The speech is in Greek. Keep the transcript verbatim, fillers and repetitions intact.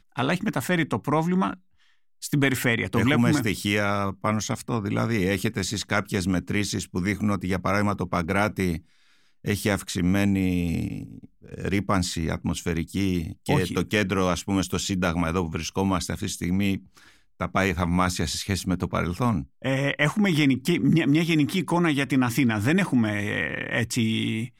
αλλά έχει μεταφέρει το πρόβλημα στην περιφέρεια. Το Έχουμε βλέπουμε... στοιχεία πάνω σε αυτό, δηλαδή έχετε εσείς κάποιες μετρήσεις που δείχνουν ότι για παράδειγμα το Παγκράτη έχει αυξημένη ρύπανση ατμοσφαιρική και Όχι. το κέντρο, ας πούμε, στο Σύνταγμα εδώ που βρισκόμαστε αυτή τη στιγμή τα πάει θαυμάσια σε σχέση με το παρελθόν? Ε, έχουμε γενική, μια, μια γενική εικόνα για την Αθήνα. Δεν έχουμε έτσι